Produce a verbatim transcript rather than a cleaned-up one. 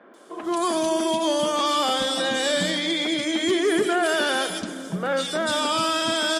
علينا متاعا